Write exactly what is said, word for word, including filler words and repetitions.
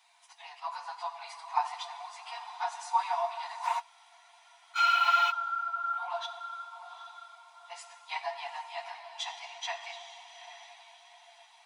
Prijedloga za top listu klasične muzike, a za svoje omiljene nula šest jedan jedan jedan četiri četiri